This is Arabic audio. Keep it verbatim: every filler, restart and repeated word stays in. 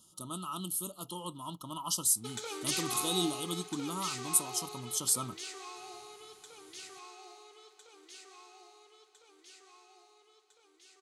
كمان عامل فرقه تقعد معاهم كمان عشر سنين. يعني انت متخيل اللعيبه دي كلها عندهم سبعتاشر تمنتاشر سنه.